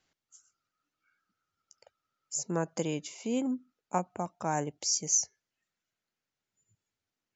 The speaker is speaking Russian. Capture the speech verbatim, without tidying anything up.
смотреть фильм апокалипсис